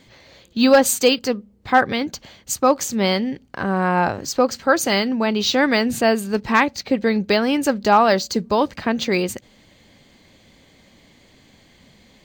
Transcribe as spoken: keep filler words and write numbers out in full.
U S State Department spokesman, uh, spokesperson Wendy Sherman says the pact could bring billions of dollars to both countries.